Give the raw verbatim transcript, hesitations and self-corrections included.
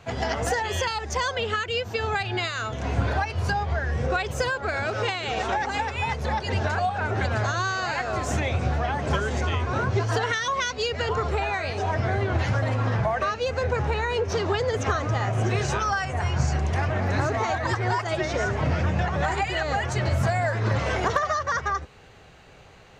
So, so tell me, how do you feel right now? Quite sober. Quite sober, okay. My hands are getting cold for that. Ah. Practicing. Practicing. So how have you been preparing? How have you been preparing to win this contest? Visualization. Okay, visualization. I ate a bunch of dessert.